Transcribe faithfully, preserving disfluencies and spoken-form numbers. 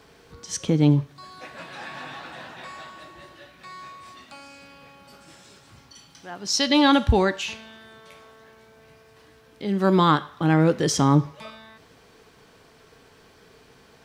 Just kidding. I was sitting on a porch in Vermont when I wrote this song.